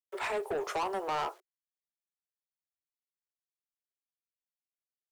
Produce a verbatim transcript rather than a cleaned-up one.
拍古装的吗？